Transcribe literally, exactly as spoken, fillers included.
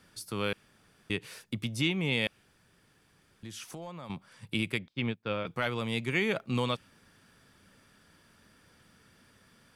эпидемии лишь фоном и какими-то правилами игры, но на